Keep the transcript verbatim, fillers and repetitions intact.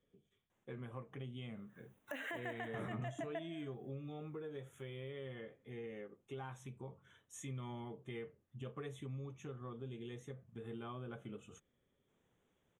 el mejor creyente. Eh, no soy un hombre de fe eh, clásico, sino que yo aprecio mucho el rol de la iglesia desde el lado de la filosofía.